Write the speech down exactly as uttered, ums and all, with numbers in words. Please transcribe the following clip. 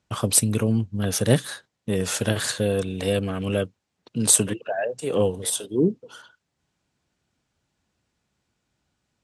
خمسين جرام فراخ. آه، فراخ آه، اللي هي معمولة من صدور عادي، اه صدور.